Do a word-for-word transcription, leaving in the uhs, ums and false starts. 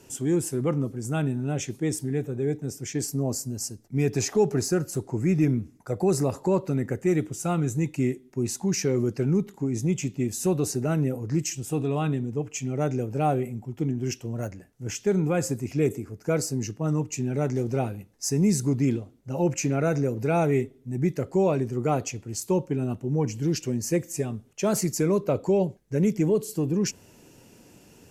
Osvojil srebrno priznanje na naši pesmi leta devetnajststo šestinosemdeset. Mi je težko pri srcu, ko vidim, kako z lahkoto nekateri posamezniki poizkušajo v trenutku izničiti vso dosedanje odlično sodelovanje med občino Radlje ob Dravi in kulturnim društvom Radlje. V štiriindvajsetih letih, odkar sem župan občine Radlje ob Dravi, se ni zgodilo, da občina Radlje ob Dravi ne bi tako ali drugače pristopila na pomoč društvu in sekcijam, včasih celo tako, da niti vodstvo društva